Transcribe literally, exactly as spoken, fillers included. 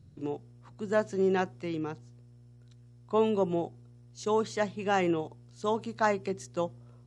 も複雑になっています。今後も消費者被害の早期解決と